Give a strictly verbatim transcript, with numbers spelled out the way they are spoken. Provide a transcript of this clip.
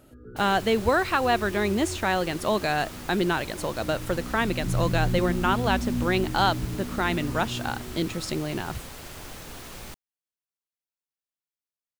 Uh, they were, however, during this trial against Olga, I mean, not against Olga, but for the crime against Olga, they were not allowed to bring up the crime in Russia, interestingly enough.